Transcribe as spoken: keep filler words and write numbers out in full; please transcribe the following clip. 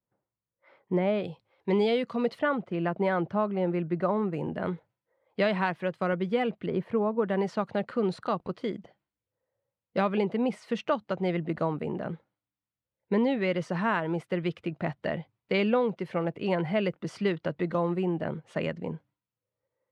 Nej, men ni har ju kommit fram till att ni antagligen vill bygga om vinden. Jag är här för att vara behjälplig i frågor där ni saknar kunskap och tid. Jag har väl inte missförstått att ni vill bygga om vinden. Men nu är det så här, mister Viktig Petter. Det är långt ifrån ett enhälligt beslut att bygga om vinden, sa Edvin.